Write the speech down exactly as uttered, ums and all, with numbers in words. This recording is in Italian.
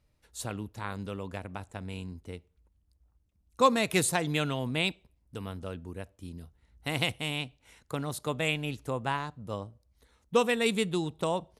salutandolo garbatamente. «Com'è che sai il mio nome?» domandò il burattino. «Eh, eh, conosco bene il tuo babbo». «Dove l'hai veduto?»